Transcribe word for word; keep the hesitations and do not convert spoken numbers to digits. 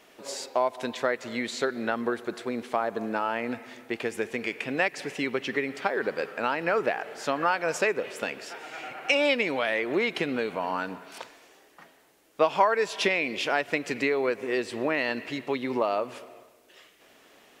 Often try to use certain numbers between five and nine because they think it connects with you, but you're getting tired of it. And I know that, so I'm not going to say those things. Anyway, we can move on. The hardest change, I think, to deal with is when people you love